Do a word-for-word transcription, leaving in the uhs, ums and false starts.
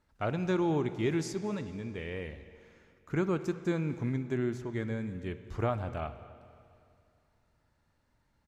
나름대로 이렇게 예를 쓰고는 있는데 그래도 어쨌든 국민들 속에는 이제 불안하다.